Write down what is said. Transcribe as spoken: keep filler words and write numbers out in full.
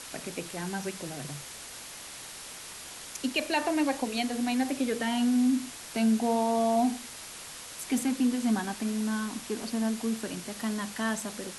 para que te quede más rico, la verdad. ¿Y qué plato me recomiendas? Imagínate que yo también tengo... Es que este fin de semana tengo una... Quiero hacer algo diferente acá en la casa, pero